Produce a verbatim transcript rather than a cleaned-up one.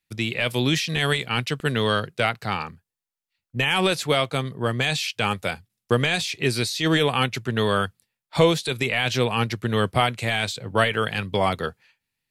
the evolutionary entrepreneur dot com. Now let's welcome Ramesh Dantha. Ramesh is a serial entrepreneur, host of the Agile Entrepreneur podcast, a writer and blogger.